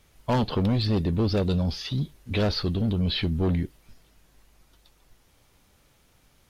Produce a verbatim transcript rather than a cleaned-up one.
Entre au musée des Beaux-Arts de Nancy grâce aux dons de Monsieur Beaulieu.